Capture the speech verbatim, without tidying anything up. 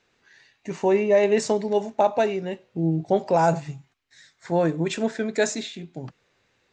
que foi a eleição do novo Papa aí, né? O Conclave. Foi o último filme que eu assisti, pô.